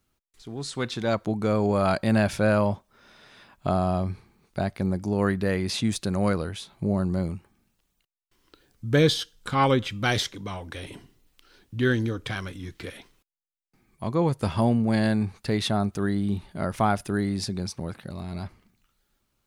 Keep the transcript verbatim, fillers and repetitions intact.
So we'll switch it up. We'll go uh, N F L. Uh, back in the glory days, Houston Oilers, Warren Moon. Best college basketball game during your time at U K? I'll go with the home win, Tayshaun three or five threes against North Carolina.